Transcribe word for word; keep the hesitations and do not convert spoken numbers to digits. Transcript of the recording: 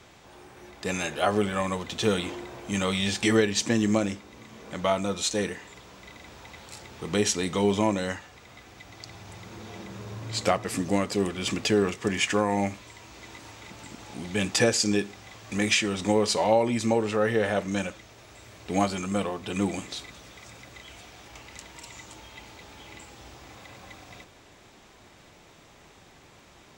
then I really don't know what to tell you. You know, you just get ready to spend your money and buy another stator. But basically it goes on there. Stop it from going through. This material is pretty strong. We've been testing it, make sure it's going. So all these motors right here have them in it. The ones in the middle, the new ones.